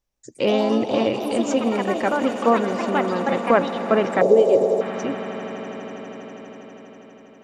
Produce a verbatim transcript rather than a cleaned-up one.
El, el, el signo es de Capricornio, si no mal recuerdo, por el carnero, ¿sí?